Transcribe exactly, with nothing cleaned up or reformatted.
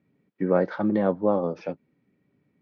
Tu vas être amené à voir, heu, chaque